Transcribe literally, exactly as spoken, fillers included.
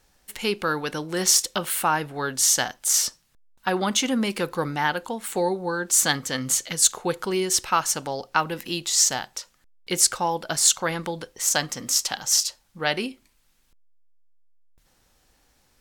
paper with a list of five-word sets. I want you to make a grammatical four-word sentence as quickly as possible out of each set. It's called a scrambled sentence test. Ready?